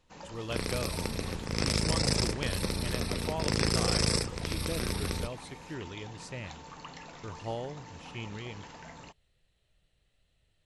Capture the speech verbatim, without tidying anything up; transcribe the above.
were let go. She swung to the wind, and at the fall of the tide, she bedded herself securely in the sand. Her hull, machinery, and